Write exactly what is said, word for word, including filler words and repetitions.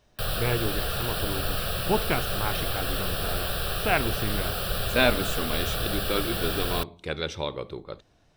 Belgyógyász hematológus podcast másik házigazdája. Szervusz Imre! Szervusz Soma, és egyúttal üdvözlöm a kedves hallgatókat!